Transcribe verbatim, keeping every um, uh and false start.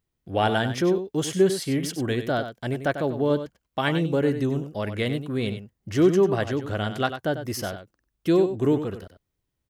वालांच्यो, असल्यो सीड्स उडयतात आनी ताका वत, पाणी बरें दिवन ऑर्गेनिक वेन, ज्यो ज्यो भाजयो घरांत लागतात दिसाक, त्यो ग्रो करतात.